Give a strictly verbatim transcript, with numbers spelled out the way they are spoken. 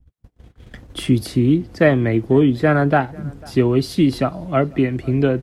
曲奇在美国与加拿大解为细小而扁平的